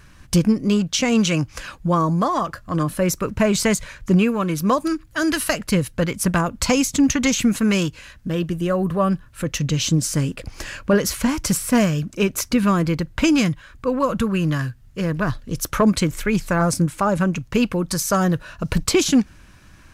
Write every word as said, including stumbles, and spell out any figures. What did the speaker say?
didn't need changing. While Mark on our Facebook page says the new one is modern and effective, but it's about taste and tradition for me. Maybe the old one for tradition's sake. Well, it's fair to say it's divided opinion, but what do we know? Yeah, well, it's prompted three thousand five hundred people to sign a, a petition